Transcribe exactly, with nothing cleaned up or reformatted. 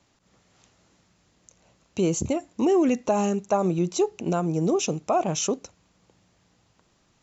песня мы улетаем там youtube нам не нужен парашют